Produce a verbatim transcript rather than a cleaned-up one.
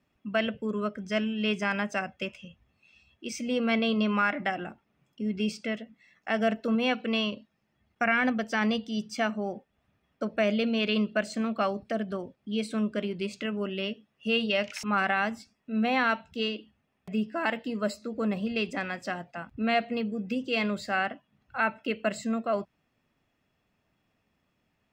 बलपूर्वक जल ले जाना चाहते थे, इसलिए मैंने इन्हें मार डाला। युधिष्ठिर, अगर तुम्हें अपने प्राण बचाने की इच्छा हो तो पहले मेरे इन प्रश्नों का उत्तर दो। ये सुनकर युधिष्ठिर बोले, हे यक्ष महाराज, मैं आपके अधिकार की वस्तु को नहीं ले जाना चाहता। मैं अपनी बुद्धि के अनुसार आपके प्रश्नों का